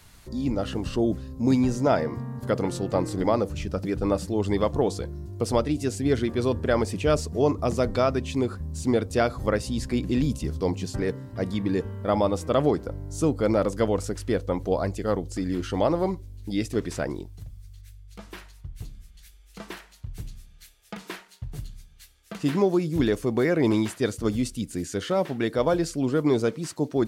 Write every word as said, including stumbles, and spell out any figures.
И нашим шоу «Мы не знаем», в котором Султан Сулейманов ищет ответы на сложные вопросы. Посмотрите свежий эпизод прямо сейчас, он о загадочных смертях в российской элите, в том числе о гибели Романа Старовойта. Ссылка на разговор с экспертом по антикоррупции Ильей Шимановым есть в описании. седьмого июля эф бэ эр и Министерство юстиции США опубликовали служебную записку по